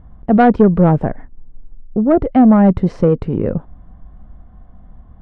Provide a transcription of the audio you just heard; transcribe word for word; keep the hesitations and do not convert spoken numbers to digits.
About your brother. What am I to say to you?